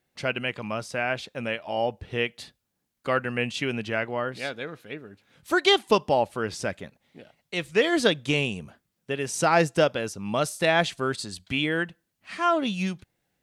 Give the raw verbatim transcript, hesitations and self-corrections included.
tried to make a mustache, and they all picked Gardner Minshew and the Jaguars. Yeah, they were favored. Forget football for a second. Yeah. If there's a game that is sized up as mustache versus beard, how do you